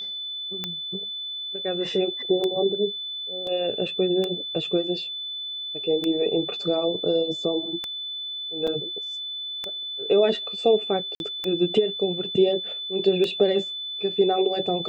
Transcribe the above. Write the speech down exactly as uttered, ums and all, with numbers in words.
Por acaso achei que em Londres eh, as coisas, as coisas para quem vive em Portugal eh, são ainda. Eu acho que só o facto de, de ter que converter muitas vezes parece que afinal não é tão